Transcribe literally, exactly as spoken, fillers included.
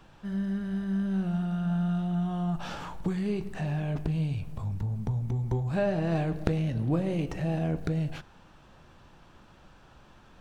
Wait hairpin, boom boom boom boom boom hairpin, wait hairpin.